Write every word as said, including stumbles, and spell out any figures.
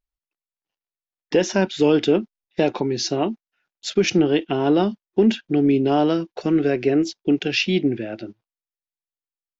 Deshalb sollte, Herr Kommissar, zwischen realer und nominaler Konvergenz unterschieden werden.